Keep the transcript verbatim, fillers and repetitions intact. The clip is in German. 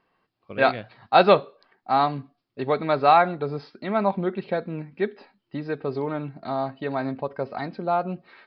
Kollege. Ja, also, ähm, ich wollte nur mal sagen, dass es immer noch Möglichkeiten gibt, diese Personen äh, hier mal in den Podcast einzuladen.